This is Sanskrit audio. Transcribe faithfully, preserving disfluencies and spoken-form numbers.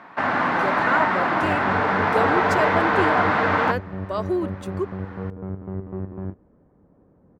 यथा वर्गे गम् चर्वन्ति तत् बहु जुगुप्